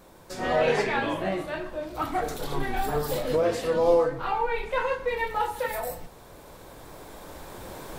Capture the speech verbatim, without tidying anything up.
Bless the Lord. Oh, we got it in myself.